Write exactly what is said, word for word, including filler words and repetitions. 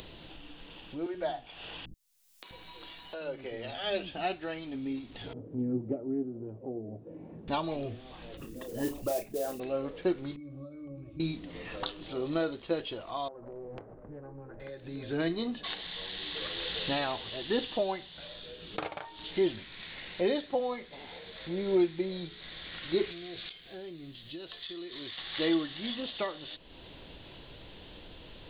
We'll be back. Okay, I, I drained the meat, you know, got rid of the oil. Now I'm going to this back down below. Took medium low on the heat. So another touch of olive oil. Then I'm going to add these onions. Now, at this point, excuse me, at this point, you would be getting this onions just till it was, they were, you just starting to